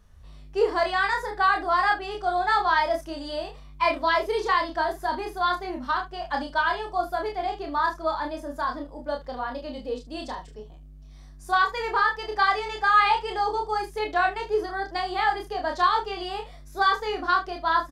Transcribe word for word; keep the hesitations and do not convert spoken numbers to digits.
कि हरियाणा सरकार द्वारा भी कोरोना वायरस के लिए एडवाइजरी जारी कर सभी स्वास्थ्य विभाग के अधिकारियों को सभी तरह के मास्क व अन्य संसाधन उपलब्ध करवाने के निर्देश दिए जा चुके हैं। स्वास्थ्य विभाग के अधिकारियों ने कहा है कि लोगों को इससे डरने की जरूरत नहीं है और इसके बचाव के लिए स्वास्थ्य विभाग के पास